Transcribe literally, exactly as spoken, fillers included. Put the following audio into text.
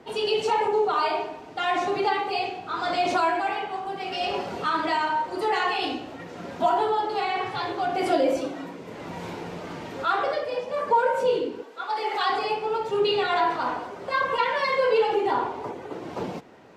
চিকিৎসাটুকু পায় তার সুবিধার্থে আমাদের সরকারের পক্ষ থেকে আমরা পুজোর আগেই বদ্ধবদ্ধ অ্যাকশন করতে চলেছি। আমরা তো চেষ্টা করছি আমাদের কাজে কোনো ত্রুটি না রাখা, তা কেন এত বিরোধিতা?